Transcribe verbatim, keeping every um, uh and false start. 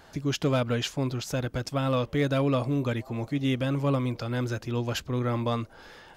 Tikus továbbra is fontos szerepet vállal például a hungarikumok ügyében, valamint a Nemzeti Lovas Programban.